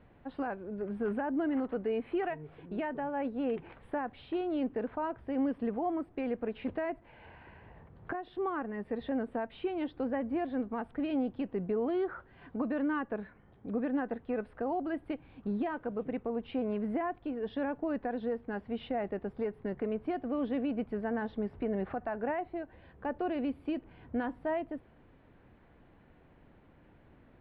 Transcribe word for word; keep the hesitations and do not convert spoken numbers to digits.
Пошла за одну минуту до эфира, я дала ей сообщение, интерфаксы, и мы с Львом успели прочитать кошмарное совершенно сообщение, что задержан в Москве Никита Белых, губернатор, губернатор Кировской области, якобы при получении взятки. Широко и торжественно освещает это Следственный комитет. Вы уже видите за нашими спинами фотографию, которая висит на сайте